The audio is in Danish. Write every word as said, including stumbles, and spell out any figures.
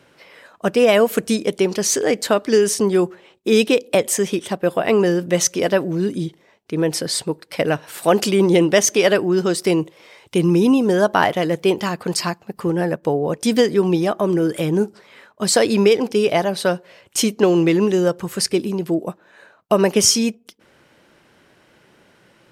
Og det er jo fordi, at dem, der sidder i topledelsen, jo ikke altid helt har berøring med, hvad sker der ude i det, man så smukt kalder frontlinjen. Hvad sker der ude hos den, den menige medarbejder, eller den, der har kontakt med kunder eller borgere? De ved jo mere om noget andet. Og så imellem det er der så tit nogle mellemledere på forskellige niveauer. Og man kan sige,